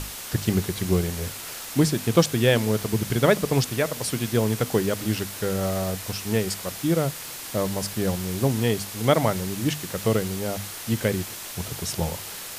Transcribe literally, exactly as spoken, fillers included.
такими категориями мыслить. Не то, что я ему это буду передавать, потому что я-то, по сути дела, не такой. Я ближе к... Потому что у меня есть квартира в Москве, у меня, ну, у меня есть нормальные недвижки, которые меня якорит, вот это слово.